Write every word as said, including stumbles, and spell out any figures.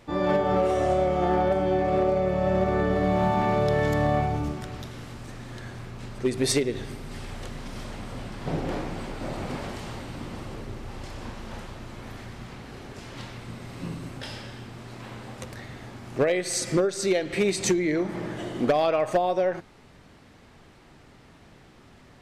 Please be seated. Grace, mercy, and peace to you, God our Father,